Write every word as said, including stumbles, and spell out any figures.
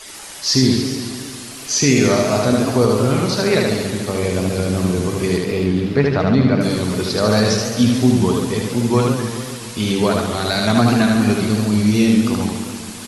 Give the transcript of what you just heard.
Sí, sí, ba- bastantes juegos, pero no sabía que el FIFA había cambiado de nombre, porque el PES también cambió de nombre, o sea, ahora es eFootball, es fútbol, y bueno, la, la máquina no me lo tiró muy bien, como